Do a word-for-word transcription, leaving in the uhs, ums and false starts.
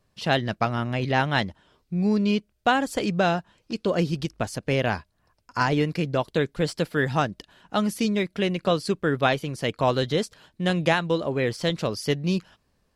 pinansyal na pangangailangan. Ngunit para sa iba, ito ay higit pa sa pera. Ayon kay Doctor Christopher Hunt, ang Senior Clinical Supervising Psychologist ng Gamble Aware Central Sydney,